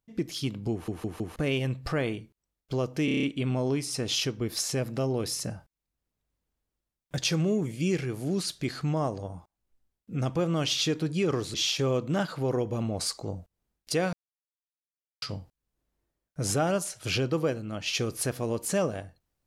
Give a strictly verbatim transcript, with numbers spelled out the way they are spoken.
підхід був pay and pray – плати і молися, щоби все вдалося. А чому віри в успіх мало? Напевно, ще тоді розумів, що одна хвороба мозку – тяга. Зараз вже доведено, що цефалоцеле